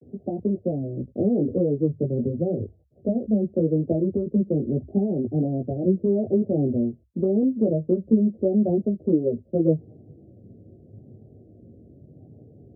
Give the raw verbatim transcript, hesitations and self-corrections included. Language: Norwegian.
Shopping strange and irresistible desserts. Start by saving thirty-three percent with Pam on our body care and candles. Then get a fifteen stem bunch of tulips for the